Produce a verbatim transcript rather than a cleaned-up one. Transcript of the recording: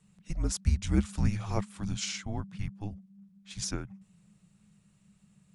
"It must be dreadfully hot for the shore people," she said.